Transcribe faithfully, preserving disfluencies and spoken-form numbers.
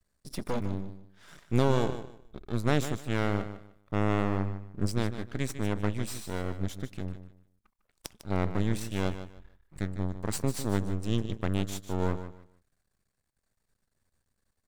Типа, но, знаешь, вот я, э, не знаю, как Крис, но я боюсь э, одной штуки. Э, боюсь я как бы проснуться в один день и понять, что